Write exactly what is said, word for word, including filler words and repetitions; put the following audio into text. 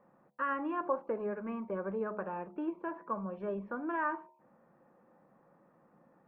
Anya posteriormente abrió para artistas como Jason Mraz.